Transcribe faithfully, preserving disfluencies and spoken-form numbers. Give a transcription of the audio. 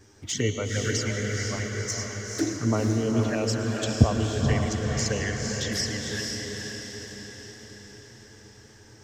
shape. I've never seen anything like this. Reminds me of the castle, which is probably what Jamie's going to say when she sees it.